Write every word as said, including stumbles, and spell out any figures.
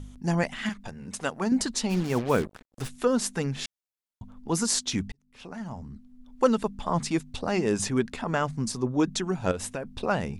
Now it happened that when Titania woke, the first thing she saw was a stupid clown, one of a party of players who had come out into the wood to rehearse their play.